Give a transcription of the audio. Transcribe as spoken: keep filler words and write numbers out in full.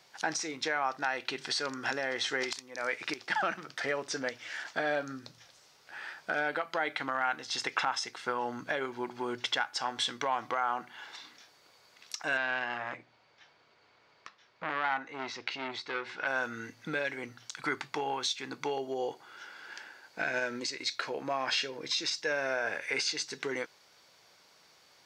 And seeing Gerard naked for some hilarious reason, you know, it, it kind of appealed to me. Um, uh, got Breaker Morant, it's just a classic film. Edward Woodward, Jack Thompson, Brian Brown. Uh, Morant is accused of um, murdering a group of Boers during the Boer War. Um, he's, he's court-martial. It's just, uh, it's just a brilliant.